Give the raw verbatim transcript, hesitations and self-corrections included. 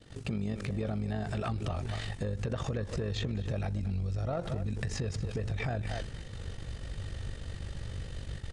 كميات كبيرة من الأمطار. تدخلات شملت العديد من الوزارات، وبالأساس بطبيعة الحال